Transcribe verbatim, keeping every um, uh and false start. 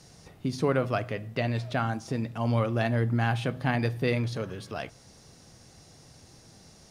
he's sort of like a Dennis Johnson, Elmore Leonard mashup kind of thing. So there's like